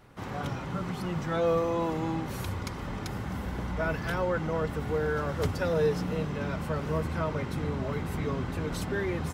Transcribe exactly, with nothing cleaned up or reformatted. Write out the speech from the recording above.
Uh, purposely drove about an hour north of where our hotel is in uh, from North Conway to Whitefield to experience